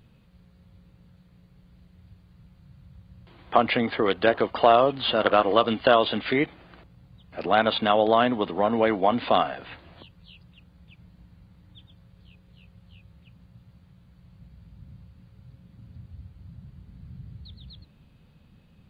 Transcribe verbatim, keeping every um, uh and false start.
Punching through a deck of clouds at about eleven thousand feet, Atlantis now aligned with runway one five.